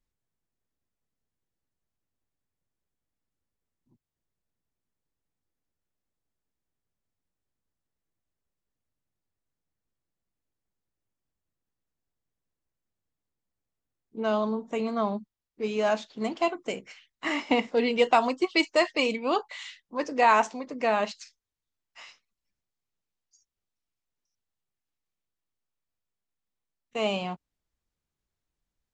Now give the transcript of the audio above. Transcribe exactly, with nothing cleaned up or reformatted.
Não, não tenho, não. E acho que nem quero ter. Hoje em dia tá muito difícil ter filho, viu? Muito gasto, muito gasto. Tenho.